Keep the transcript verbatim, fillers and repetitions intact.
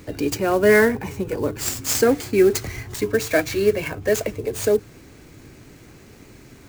a detail there. I think it looks so cute, super stretchy. They have this. I think it's so